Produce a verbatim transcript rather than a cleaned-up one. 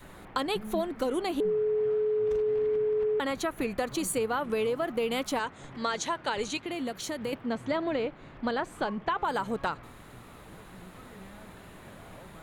अनेक फोन करूनही पाण्याच्या फिल्टरची सेवा वेळेवर देण्याच्या माझ्या काळजीकडे लक्ष देत नसल्यामुळे मला संताप आला होता.